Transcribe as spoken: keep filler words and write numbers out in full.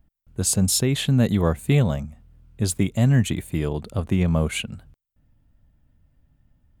The sensation that you are feeling is the energy field of the emotion.